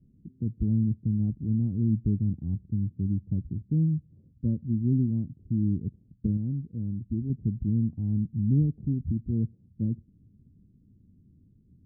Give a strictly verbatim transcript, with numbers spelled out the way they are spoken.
for blowing this thing up. We're not really big on asking for these types of things, but we really want to expand and be able to bring on more cool people like